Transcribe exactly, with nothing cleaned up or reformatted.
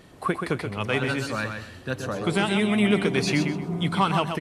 quick, quick cooking, are they? That's right. That's right. Because when you look at this, you you can't help